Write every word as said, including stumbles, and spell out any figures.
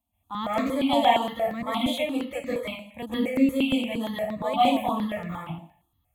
ആധുനിക കാലത്ത് മനുഷ്യ വ്യക്തിത്വത്തെ പ്രതിനിധീകരിക്കുന്നത് മൊബൈൽ ഫോണുകളാണ്.